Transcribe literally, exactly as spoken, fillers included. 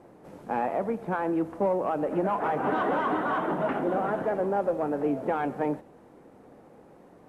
Uh, every time you pull on the... You know, I... you know, I've got another one of these darn things.